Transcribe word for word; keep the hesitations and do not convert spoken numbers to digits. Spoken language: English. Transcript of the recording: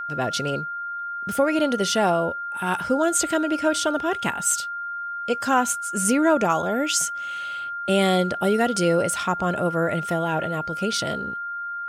about Janine. Before we get into the show, uh, who wants to come and be coached on the podcast? It costs zero dollars, and all you got to do is hop on over and fill out an application.